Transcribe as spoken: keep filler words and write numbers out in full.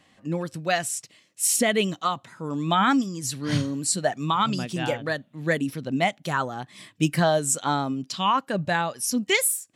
Northwest setting up her mommy's room so that mommy oh can God. get re- ready for the Met Gala because um, talk about, so this,